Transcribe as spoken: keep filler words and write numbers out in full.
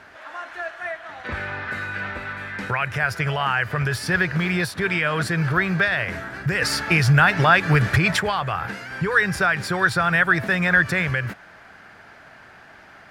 Broadcasting live from the Civic Media Studios in Green Bay, this is Nightlight with Pete Schwaba, your inside source on everything entertainment.